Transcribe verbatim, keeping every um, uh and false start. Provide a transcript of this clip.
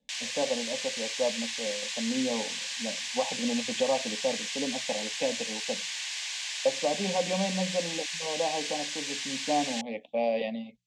الكاتب للأسف لأسباب فنية وواحد من الانفجارات اللي صار بالفيلم أثر على الكادر وكذا. بس بعديها بيومين نزل إنه لا هاي كانت كذبة إنسان وهيك، فيعني